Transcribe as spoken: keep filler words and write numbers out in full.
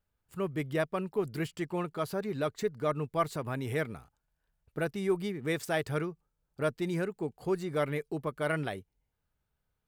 आफ्नो विज्ञापनको दृष्टिकोण कसरी लक्षित गर्नुपर्छ भनी हेर्न प्रतियोगी वेबसाइटहरू र तिनीहरूको खोजी गर्ने उपकरणलाई